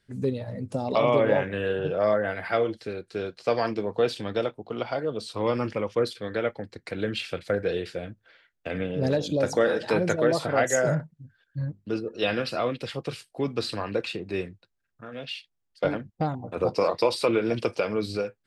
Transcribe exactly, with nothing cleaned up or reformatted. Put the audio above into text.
الدنيا يعني انت على ارض اه الواقع. يعني اه يعني حاول ت... ت... طبعا تبقى كويس في مجالك وكل حاجة، بس هو انا انت لو كويس في مجالك وما بتتكلمش فالفايدة ايه؟ فاهم يعني؟ ملهاش انت لازمه كويس، يعني، انت عامل أنت زي كويس في الاخرس. حاجة بز... يعني مثلا، او انت شاطر في الكود بس ما عندكش ايدين، آه ماشي، فاهم؟ فاهمك، هت- فاهم. هتوصل للي انت بتعمله ازاي؟